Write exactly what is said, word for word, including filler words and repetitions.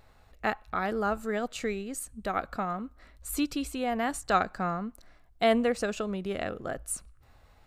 at I love real trees dot com, C T C N S dot com, and their social media outlets.